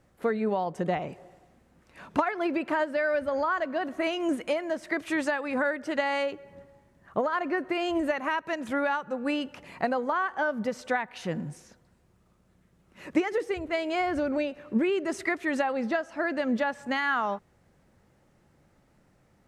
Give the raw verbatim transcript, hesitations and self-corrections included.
for you all today. Partly because there was a lot of good things in the scriptures that we heard today, a lot of good things that happened throughout the week, and a lot of distractions. The interesting thing is, when we read the scriptures that we just heard them just now,